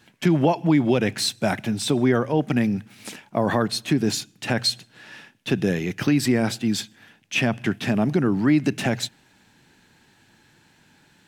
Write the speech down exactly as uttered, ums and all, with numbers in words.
to what we would expect. And so we are opening our hearts to this text today, Ecclesiastes chapter ten. I'm going to read the text.